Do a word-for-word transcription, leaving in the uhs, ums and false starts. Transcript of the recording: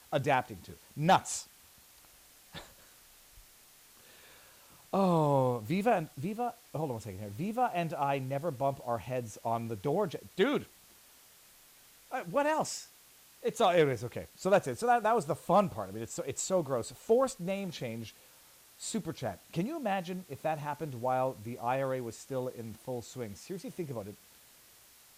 adapting to. Nuts. Oh, Viva and Viva. Hold on one second here. Viva and I never bump our heads on the door, dude. Uh, what else? It's all. It is okay. So that's it. So that that was the fun part. I mean, it's so it's so gross. Forced name change. Super chat. Can you imagine if that happened while the I R A was still in full swing? Seriously, think about it.